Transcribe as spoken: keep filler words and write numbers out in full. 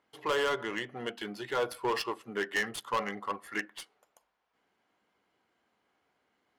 Cosplayer gerieten mit den Sicherheitsvorschriften der Gamescom in Konflikt.